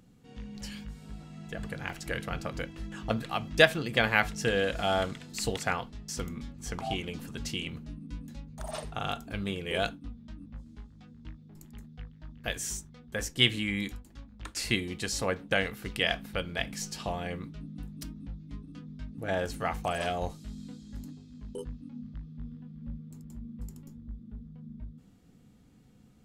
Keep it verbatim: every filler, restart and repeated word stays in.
Yeah, we're gonna have to go to Antarctica. I'm, I'm definitely gonna have to um, sort out some some healing for the team. Uh, Amelia, let's let's give you two just so I don't forget for next time. Where's Raphael?